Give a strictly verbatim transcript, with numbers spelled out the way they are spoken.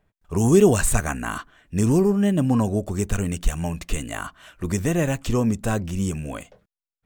Rũũĩ rwa Sagana nĩruo rũnene mũno gũkũ gĩtarũ-inĩ kĩa Mount Kenya, rũgĩtherera kilomita ngiri ĩmwe.